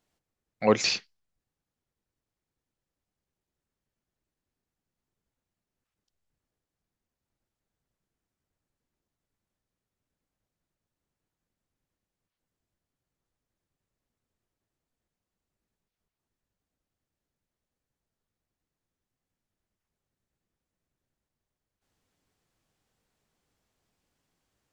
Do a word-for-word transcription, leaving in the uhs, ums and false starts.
قلتي.